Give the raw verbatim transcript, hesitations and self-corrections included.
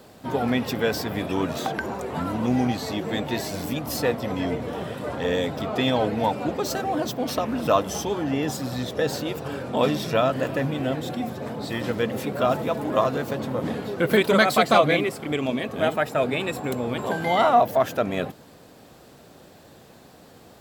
Atualmente tiver servidores no município entre esses vinte e sete mil é, que tenham alguma culpa, serão responsabilizados. Sobre esses específicos, nós já determinamos que seja verificado e apurado efetivamente. Prefeito, como é que você está alguém nesse primeiro momento? Vai afastar alguém nesse primeiro momento? Não, não há afastamento.